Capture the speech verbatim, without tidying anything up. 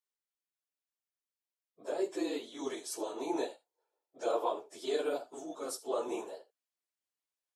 Дайте Юрі слонине, дав вам Т'єра вука з планини.